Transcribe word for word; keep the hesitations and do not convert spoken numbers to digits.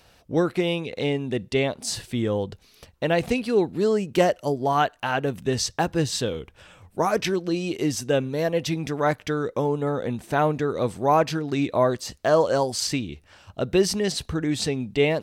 working in the dance field. And I think you'll really get a lot out of this episode. Roger Lee is the managing director, owner, and founder of Roger Lee Arts, L L C, a business producing dance